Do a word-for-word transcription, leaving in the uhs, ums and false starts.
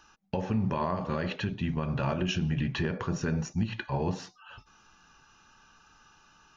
Offenbar reichte die vandalische Militärpräsenz nicht aus.